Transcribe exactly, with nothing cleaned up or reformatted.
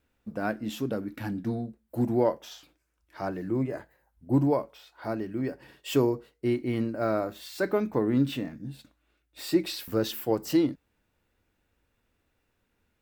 That is so that we can do good works. Hallelujah. Good works. Hallelujah. So in uh, Second Corinthians six verse fourteen,